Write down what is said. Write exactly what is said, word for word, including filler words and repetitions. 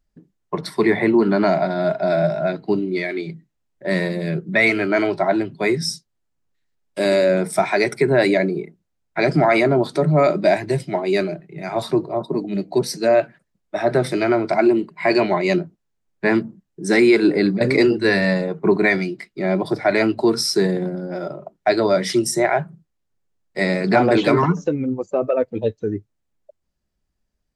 بورتفوليو حلو ان انا آه، آه، اكون يعني آه، باين ان انا متعلم كويس. آه، فحاجات كده يعني، حاجات معينة بختارها بأهداف معينة. يعني هخرج هخرج من الكورس ده بهدف إن أنا متعلم حاجة معينة. فاهم؟ زي الباك حلو إند جدا. بروجرامينج. يعني باخد حاليا كورس آه، حاجة وعشرين ساعة آه، جنب علشان الجامعة. تحسن من مستقبلك في الحتة دي.